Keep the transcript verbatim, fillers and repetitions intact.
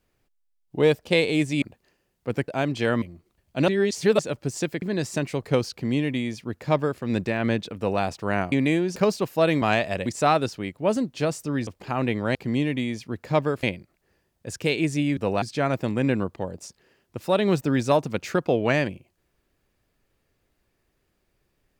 with K A Z. But the, I'm Jeremy. Another series of Pacific and Central Coast communities recover from the damage of the last round. New news, coastal flooding Maya edit we saw this week wasn't just the result of pounding rain. Communities recover from rain. As K A Z U, the last Jonathan Linden reports, the flooding was the result of a triple whammy.